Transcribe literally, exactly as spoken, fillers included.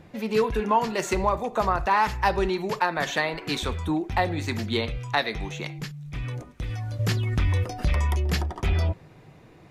Vidéo tout le monde, laissez-moi vos commentaires, abonnez-vous à ma chaîne et surtout, amusez-vous bien avec vos chiens.